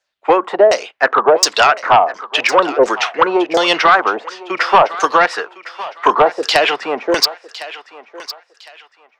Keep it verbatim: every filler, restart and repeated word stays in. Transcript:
Quote today at Progressive dot com to join the over twenty-eight million drivers who trust Progressive. Progressive Casualty Insurance.